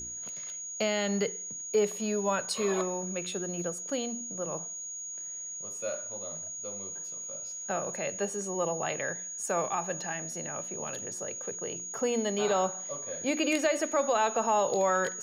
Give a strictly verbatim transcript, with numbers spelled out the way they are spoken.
And if you want to make sure the needle's clean, a little. What's that? Hold on, don't move it so fast. Oh, okay, this is a little lighter. So oftentimes, you know, if you want to just like quickly clean the needle, ah, okay. You could use isopropyl alcohol or